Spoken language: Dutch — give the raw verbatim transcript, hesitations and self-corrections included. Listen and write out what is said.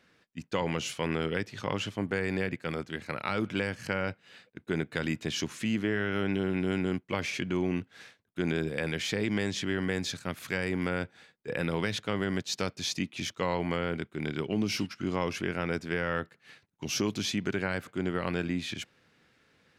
Die Thomas van, uh, weet die gozer van B N R, die kan dat weer gaan uitleggen. Dan kunnen Khalid en Sofie weer een, een, een plasje doen. Dan kunnen de N R C-mensen weer mensen gaan framen. De N O S kan weer met statistiekjes komen. Dan kunnen de onderzoeksbureaus weer aan het werk. Consultancybedrijven kunnen weer analyses.